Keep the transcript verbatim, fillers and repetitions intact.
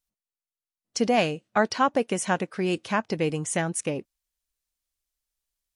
Today, our topic is how to create captivating soundscape.